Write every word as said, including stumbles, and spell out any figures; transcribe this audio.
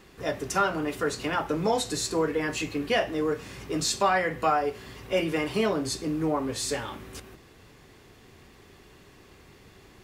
At the time when they first came out, the most distorted amps you can get, and they were inspired by Eddie Van Halen's enormous sound.